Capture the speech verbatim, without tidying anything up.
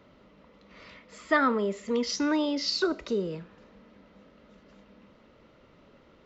самые смешные шутки.